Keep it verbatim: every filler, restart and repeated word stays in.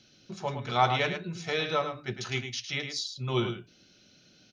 von Gradientenfeldern beträgt stets null.